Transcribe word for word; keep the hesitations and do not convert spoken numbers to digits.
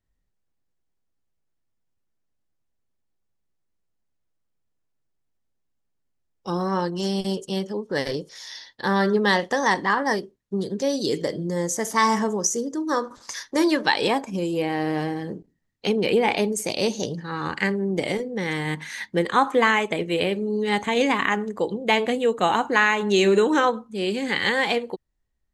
Ờ, nghe nghe thú vị. Ờ, nhưng mà tức là đó là những cái dự định ờ, xa xa hơn một xíu đúng không? Nếu như vậy á thì ờ, em nghĩ là em sẽ hẹn hò anh để mà mình offline, tại vì em thấy là anh cũng đang có nhu cầu offline nhiều đúng không? Thì hả em cũng